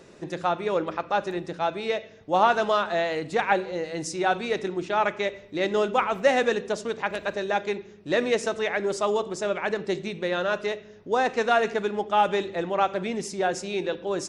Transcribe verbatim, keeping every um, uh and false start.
الانتخابية والمحطات الانتخابية، وهذا ما جعل انسيابية المشاركة، لأنه البعض ذهب للتصويت حقيقة لكن لم يستطيع أن يصوت بسبب عدم تجديد بياناته. وكذلك بالمقابل المراقبين السياسيين للقوى